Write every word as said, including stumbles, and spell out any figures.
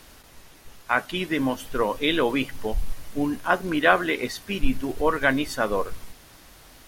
Aquí demostró el obispo un admirable espíritu organizador.